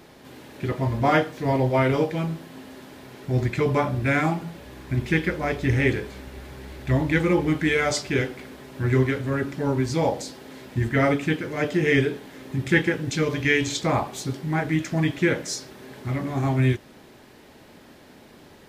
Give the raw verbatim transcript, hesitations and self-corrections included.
Get up on the bike, throttle wide open, hold the kill button down, and kick it like you hate it. Don't give it a wimpy ass kick or you'll get very poor results. You've got to kick it like you hate it and kick it until the gauge stops. It might be twenty kicks. I don't know how many.